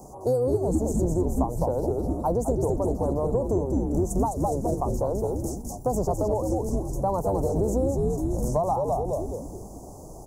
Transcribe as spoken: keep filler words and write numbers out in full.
因为你是 C D function, I just need to open the camera, go to this light painting function, press the shutter mode, tell my friend to get busy, and voila.